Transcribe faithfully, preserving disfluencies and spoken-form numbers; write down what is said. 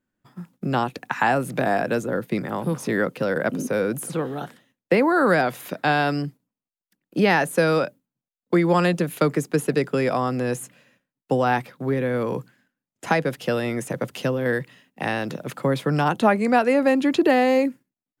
not as bad as our female oh. serial killer episodes. Those were rough. They were rough. Um, yeah, so we wanted to focus specifically on this Black Widow type of killings, type of killer. And, of course, we're not talking about the Avenger today.